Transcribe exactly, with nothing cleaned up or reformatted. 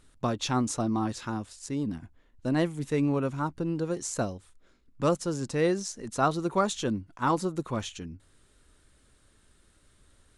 by chance I might have seen her, then everything would have happened of itself. But as it is, it's out of the question, out of the question.